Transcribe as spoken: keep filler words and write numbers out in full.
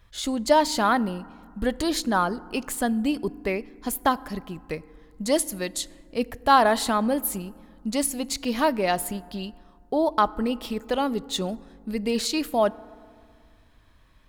ਸ਼ੁਜਾ ਸ਼ਾਹ ਨੇ ਬ੍ਰਿਟਿਸ਼ ਨਾਲ ਇੱਕ ਸੰਧੀ ਉੱਤੇ ਹਸਤਾਖਰ ਕੀਤੇ, ਜਿਸ ਵਿੱਚ ਇੱਕ ਧਾਰਾ ਸ਼ਾਮਲ ਸੀ ਜਿਸ ਵਿੱਚ ਕਿਹਾ ਗਿਆ ਸੀ ਕਿ ਉਹ ਆਪਣੇ ਖੇਤਰਾਂ ਵਿੱਚੋਂ ਵਿਦੇਸ਼ੀ ਫੌਜਾਂ